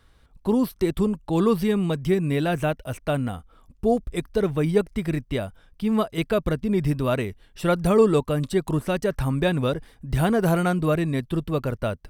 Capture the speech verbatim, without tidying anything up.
क्रूस तेथून कोलोझियममध्ये नेला जात असताना, पोप एकतर वैयक्तिकरित्या किंवा एका प्रतिनिधीद्वारे श्रद्धाळू लोकांचे क्रुसाच्या थांब्यांवर ध्यानधारणांद्वारे नेतृत्व करतात.